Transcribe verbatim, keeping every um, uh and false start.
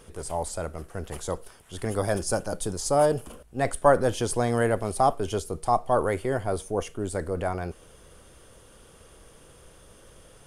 This all set up and printing. So I'm just gonna go ahead and set that to the side. Next part that's just laying right up on top is just the top part right here. Has four screws that go down and